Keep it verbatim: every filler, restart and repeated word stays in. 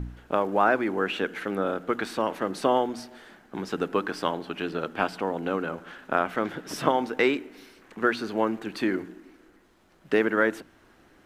uh, why we worship from the book of Psalm, from Psalms. I almost said the book of Psalms, which is a pastoral no-no. Uh, from Psalms eight, verses one through two. David writes,